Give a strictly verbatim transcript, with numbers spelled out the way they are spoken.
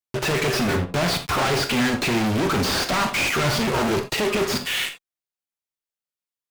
tickets and their best price guarantee. You can stop stressing over the tickets